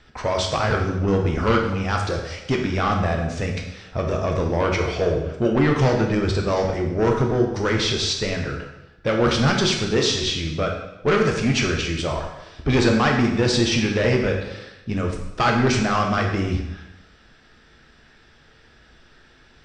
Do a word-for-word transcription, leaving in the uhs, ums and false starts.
crossfire who will be hurt, and we have to get beyond that and think of the, of the larger whole. What we are called to do is develop a workable, gracious standard that works not just for this issue, but whatever the future issues are. Because it might be this issue today, but you know, five years from now it might be